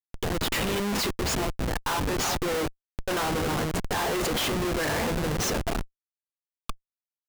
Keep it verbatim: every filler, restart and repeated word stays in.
and trains yourself in the atmospheric phenomenon that is extremely rare in Minnesota.